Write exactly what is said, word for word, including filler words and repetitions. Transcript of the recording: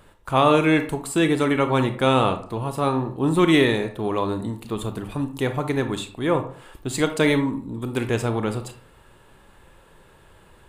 가을을 독서의 계절이라고 하니까 또 화상 온소리에 또 올라오는 인기 도서들을 함께 확인해 보시고요. 또 시각장애인 분들을 대상으로 해서